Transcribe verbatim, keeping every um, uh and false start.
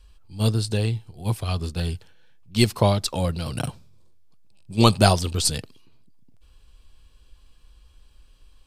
Mother's Day or Father's Day, gift cards are no-no. one thousand percent.